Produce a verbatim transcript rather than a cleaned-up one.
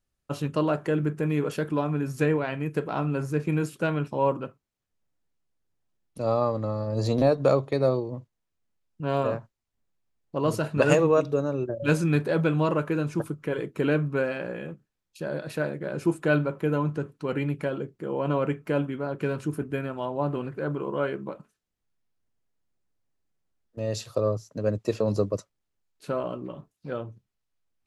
عشان يطلع الكلب التاني يبقى شكله عامل ازاي وعينيه تبقى عاملة ازاي. في ناس بتعمل الحوار ده. اه انا جينات بقى وكده وبتاع. اه خلاص احنا بحب لازم برضو انا ال... لازم نتقابل مرة كده نشوف الك- الكلاب. آه، شا- شا- اشوف كلبك كده وانت توريني كلبك وانا اوريك كلبي بقى كده، نشوف الدنيا مع بعض ونتقابل قريب بقى ان ماشي خلاص، نبقى نتفق ونظبطها. شاء الله. يلا.